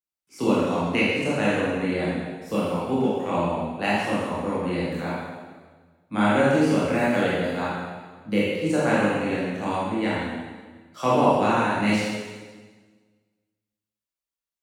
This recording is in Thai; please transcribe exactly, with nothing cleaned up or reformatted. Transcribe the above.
ส่วนของเด็กที่จะไปโรงเรียนส่วนของผู้ปกครองและส่วนของโรงเรียนครับมาเริ่มที่ส่วนแรกกันเลยนะครับเด็กที่จะไปโรงเรียนพร้อมหรือยังเขาบอกว่าใน